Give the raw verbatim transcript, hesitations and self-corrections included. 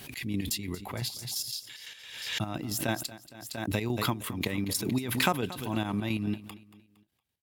community requests uh, is that they all come from games that we have covered on our main